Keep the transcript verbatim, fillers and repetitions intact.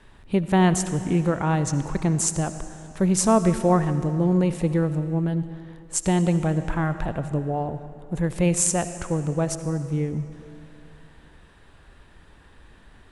He advanced with eager eyes and quickened step, for he saw before him the lonely figure of a woman standing by the parapet of the wall, with her face set toward the westward view.